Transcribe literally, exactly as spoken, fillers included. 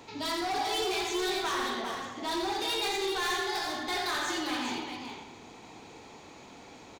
Gangotri national park, Gangotri national park Uttarkashi में है।